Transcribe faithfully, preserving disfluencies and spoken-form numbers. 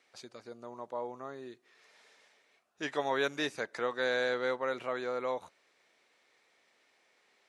situación de uno para uno y, y como bien dices, creo que veo por el rabillo del ojo